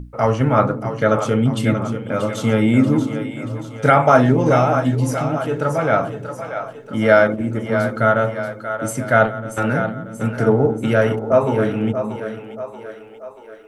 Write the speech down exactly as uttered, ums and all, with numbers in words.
algemada, porque ela tinha mentido. Ela tinha ido, trabalhou lá e disse que não tinha trabalhado. E aí depois o cara, esse cara, né, entrou e aí falou, ele me